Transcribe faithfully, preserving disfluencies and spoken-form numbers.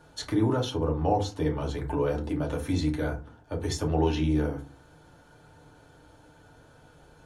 Escriure sobre molts temes, incloent-hi metafísica, epistemologia...